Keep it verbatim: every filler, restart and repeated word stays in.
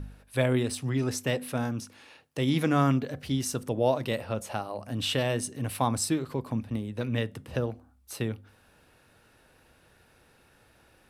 various real estate firms. They even owned a piece of the Watergate Hotel and shares in a pharmaceutical company that made the pill too.